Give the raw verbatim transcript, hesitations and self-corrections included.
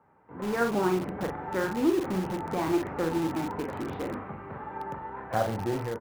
We are going to put serving in Hispanic Serving Institution. Having been here